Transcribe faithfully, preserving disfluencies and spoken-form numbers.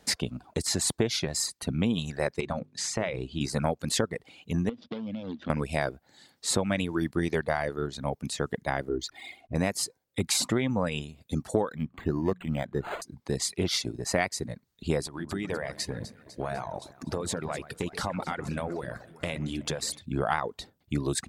asking. It's suspicious to me that they don't say he's an open circuit. In this day and age, when we have so many rebreather divers and open circuit divers, and that's extremely important to looking at this this issue, this accident. He has a rebreather accident. Well, those are like, they come out of nowhere, and you just, you're out. You lose